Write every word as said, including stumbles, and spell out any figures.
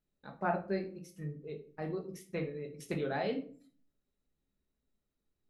aparte, exten- eh, algo exter- exterior a él,